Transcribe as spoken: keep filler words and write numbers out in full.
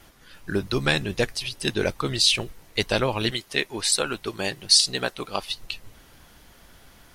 Le domaine d'activité de la commission est alors limité au seul domaine cinématographique.